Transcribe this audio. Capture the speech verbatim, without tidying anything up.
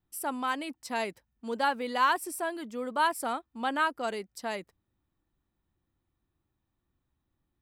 सम्मानित छथि मुदा विलास सङ्ग जुड़बासँ मना करैत छथि।